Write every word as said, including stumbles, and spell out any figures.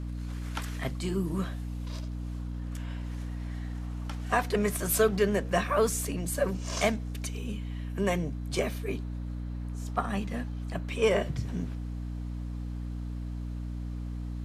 I do. After Mister Sugden, that the house seemed so empty, and then Geoffrey Spider appeared and